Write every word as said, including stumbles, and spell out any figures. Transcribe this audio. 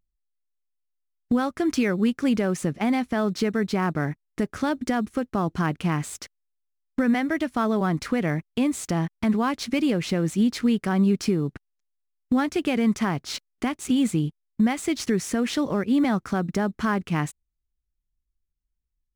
Welcome to your weekly dose of N F L Jibber Jabber, the Club Dub Football Podcast. Remember to follow on Twitter, Insta, and watch video shows each week on YouTube. Want to get in touch? That's easy. Message through social or email club dub podcast